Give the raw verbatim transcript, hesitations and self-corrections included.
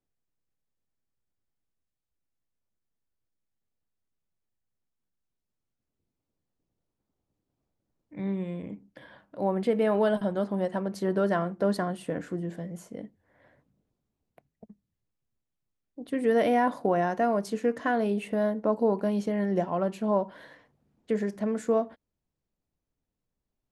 嗯，我们这边我问了很多同学，他们其实都想都想选数据分析，就觉得 A I 火呀。但我其实看了一圈，包括我跟一些人聊了之后，就是他们说。